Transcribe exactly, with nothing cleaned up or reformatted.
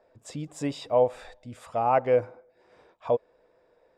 bezieht sich auf die Frage,